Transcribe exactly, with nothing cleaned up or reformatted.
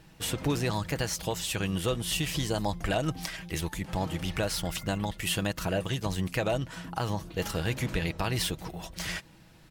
se poser en catastrophe sur une zone suffisamment plane. Les occupants du biplace ont finalement pu se mettre à l'abri dans une cabane avant d'être récupérés par les secours.